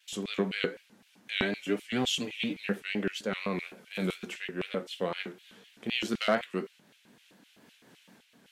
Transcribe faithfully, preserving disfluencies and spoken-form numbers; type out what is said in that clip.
just a little bit, and you'll feel some heat in your fingers down on the end of the trigger. That's fine. You can use the back of it